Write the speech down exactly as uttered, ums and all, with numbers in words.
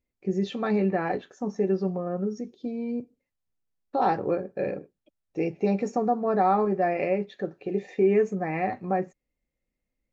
que existe uma realidade, que são seres humanos e que, claro, é, é, tem, tem a questão da moral e da ética, do que ele fez, né? Mas